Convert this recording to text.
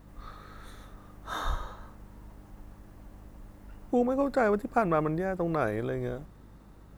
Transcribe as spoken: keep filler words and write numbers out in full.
กูไม่เข้าใจว่าที่ผ่านมามันแย่ตรงไหนอะไรเงี้ย